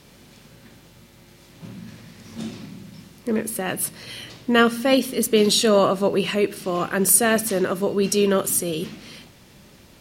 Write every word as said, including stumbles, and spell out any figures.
And it says, "Now faith is being sure of what we hope for and certain of what we do not see.